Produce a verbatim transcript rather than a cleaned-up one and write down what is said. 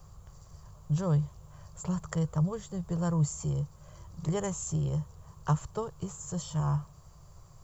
джой сладкая таможня в белоруссии для россии авто из сша